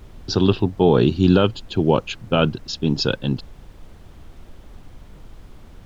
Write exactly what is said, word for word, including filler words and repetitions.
As a little boy, he loved to watch Bud Spencer and